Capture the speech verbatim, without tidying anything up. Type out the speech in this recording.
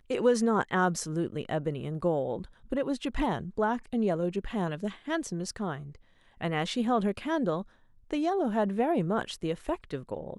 It was not absolutely ebony and gold, but it was Japan, black and yellow Japan of the handsomest kind, and as she held her candle, the yellow had very much the effect of gold.